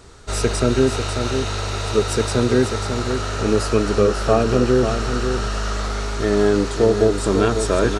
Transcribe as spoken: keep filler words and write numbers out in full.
six hundred, six hundred, about six hundred, six hundred, and this one's about five hundred, five hundred, and twelve volts on that side.